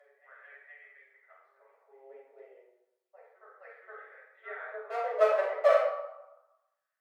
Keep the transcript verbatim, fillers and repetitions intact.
anything becomes completely like per- like perfect. Yeah. There's nothing left to be done.